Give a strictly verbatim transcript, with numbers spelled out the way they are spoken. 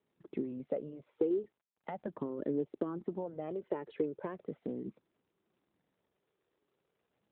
Factories that use safe, ethical, and responsible manufacturing practices.